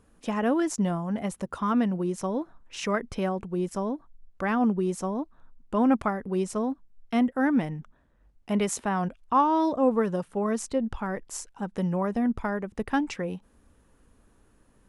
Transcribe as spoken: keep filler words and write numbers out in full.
Caddo is known as the common weasel, short-tailed weasel, brown weasel, Bonaparte weasel, and ermine, and is found all over the forested parts of the northern part of the country.